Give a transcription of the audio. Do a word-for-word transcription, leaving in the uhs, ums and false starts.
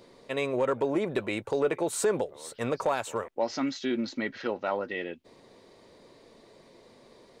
what are believed to be political symbols in the classroom. While some students may feel validated